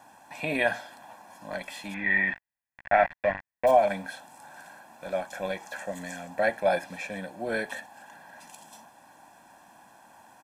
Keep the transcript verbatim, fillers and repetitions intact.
here I'll actually use cast iron filings that I collect from our brake lathe machine at work.